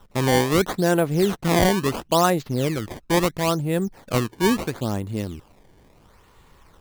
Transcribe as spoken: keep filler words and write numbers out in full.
And the rich men of his time despised him, and spit upon him, and crucified him.